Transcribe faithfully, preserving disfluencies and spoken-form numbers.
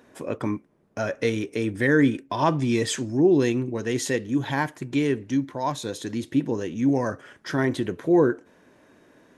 a, a, a very obvious ruling where they said you have to give due process to these people that you are trying to deport,